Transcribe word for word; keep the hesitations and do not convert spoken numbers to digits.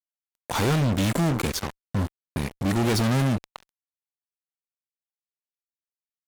과연 미국에서 음, 네, 미국에서는